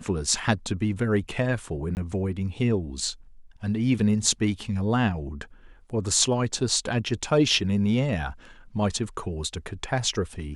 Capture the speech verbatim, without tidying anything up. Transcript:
Travellers had to be very careful in avoiding hills, and even in speaking aloud, for the slightest agitation in the air might have caused a catastrophe.